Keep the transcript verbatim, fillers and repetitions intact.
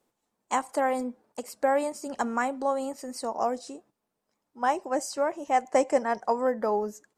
After experiencing a mind-blowing sensual orgy, Mike was sure he had taken an overdose.